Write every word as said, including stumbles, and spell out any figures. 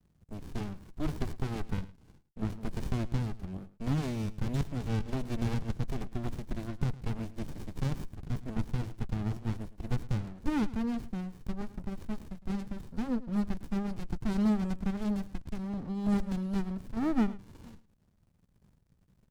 Курсы стоят, может быть, и стоит этому. Ну и, конечно же, люди, наверное, хотели получить результат прямо здесь и сейчас, как им сразу такая возможность предоставлена. Да, конечно, того, что практически делать, но технология такое новое направление, с таким модным новым словом.